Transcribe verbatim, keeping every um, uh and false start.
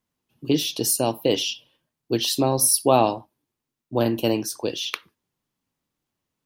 Wish to sell fish, which smells swell when getting squished.